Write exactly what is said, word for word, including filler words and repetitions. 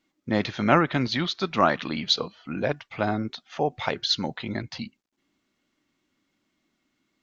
Native Americans used the dried leaves of lead plant for pipe smoking and tea.